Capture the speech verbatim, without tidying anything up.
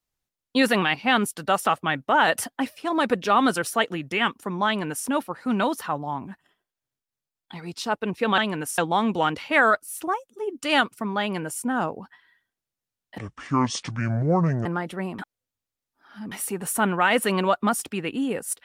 Using my hands to dust off my butt, I feel my pajamas are slightly damp from lying in the snow for who knows how long. I reach up and feel my lying in the snow, long blonde hair slightly damp from laying in the snow. It appears to be morning in my dream. I see the sun rising in what must be the east.